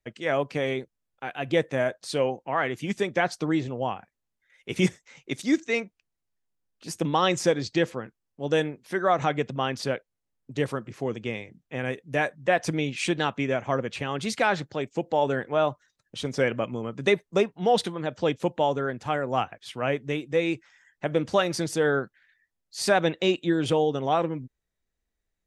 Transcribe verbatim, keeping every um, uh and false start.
Like, yeah, okay, I, I get that. So, all right, if you think that's the reason why, if you if you think just the mindset is different, well, then figure out how to get the mindset different before the game. And I, that that to me should not be that hard of a challenge. These guys have played football there. Well, I shouldn't say it about Muma, but they they most of them have played football their entire lives, right? They they have been playing since they're seven, eight years old, and a lot of them